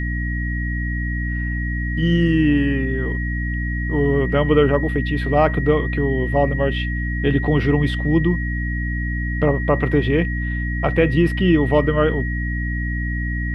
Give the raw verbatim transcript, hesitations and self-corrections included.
E o Dumbledore joga um feitiço lá que o, que o Voldemort ele conjura um escudo pra, pra proteger. Até diz que o Voldemort, o